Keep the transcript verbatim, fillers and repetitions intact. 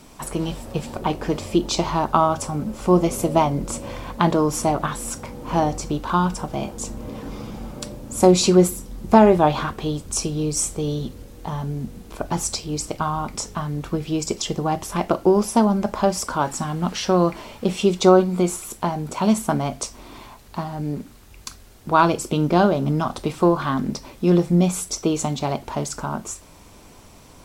asking if, if I could feature her art on for this event and also ask her to be part of it. So she was very, very happy to use the um, for us to use the art, and we've used it through the website, but also on the postcards. Now, I'm not sure if you've joined this um, Telesummit um, while it's been going and not beforehand, you'll have missed these angelic postcards.